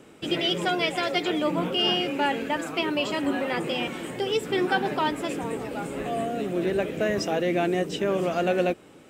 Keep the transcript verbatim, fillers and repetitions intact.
लेकिन एक सॉन्ग ऐसा होता है जो लोगों के लफ्ज़ पे हमेशा गुनगुनाते हैं, तो इस फिल्म का वो कौन सा सॉन्ग होगा? मुझे लगता है सारे गाने अच्छे और अलग अलग